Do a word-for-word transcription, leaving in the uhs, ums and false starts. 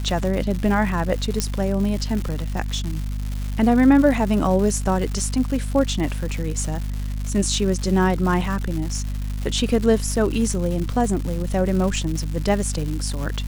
each other, it had been our habit to display only a temperate affection, and I remember having always thought it distinctly fortunate for Teresa, since she was denied my happiness, that she could live so easily and pleasantly without emotions of the devastating sort